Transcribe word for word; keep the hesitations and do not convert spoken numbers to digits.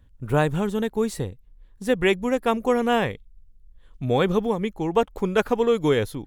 ড্ৰাইভাৰজনে কৈছে যে ব্ৰেকবোৰে কাম কৰা নাই। মই ভাবো আমি ক'ৰবাত খুন্দা খাবলৈ গৈ আছো।